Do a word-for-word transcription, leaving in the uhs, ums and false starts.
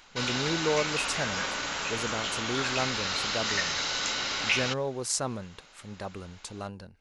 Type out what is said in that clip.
When the new Lord Lieutenant was about to leave London for Dublin, the General was summoned from Dublin to London.